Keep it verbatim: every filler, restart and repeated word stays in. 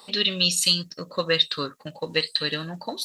Dormir sem o cobertor, com cobertor eu não consigo.